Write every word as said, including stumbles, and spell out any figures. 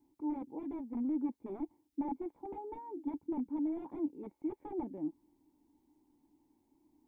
Club अर्डारजों लोगोसे मोनसे समायना गिफ्ट मोनफानायाव आं एसे सोमोदों।